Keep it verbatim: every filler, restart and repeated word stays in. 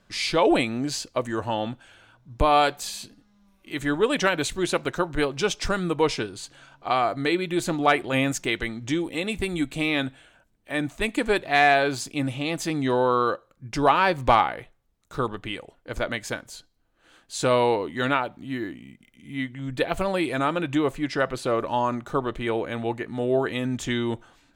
showings of your home, but if you're really trying to spruce up the curb appeal, just trim the bushes. Uh, maybe do some light landscaping. Do anything you can, and think of it as enhancing your drive-by curb appeal, if that makes sense. So you're not, you, you, you definitely, and I'm going to do a future episode on curb appeal, and we'll get more into